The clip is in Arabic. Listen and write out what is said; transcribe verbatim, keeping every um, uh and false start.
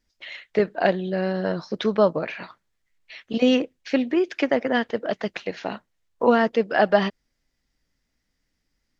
تبقى الخطوبة بره. ليه؟ في البيت كده كده هتبقى تكلفة، وهتبقى